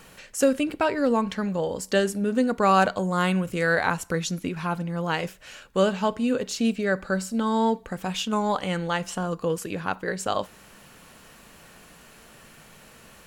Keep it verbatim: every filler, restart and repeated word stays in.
So think about your long-term goals. Does moving abroad align with your aspirations that you have in your life? Will it help you achieve your personal, professional, and lifestyle goals that you have for yourself?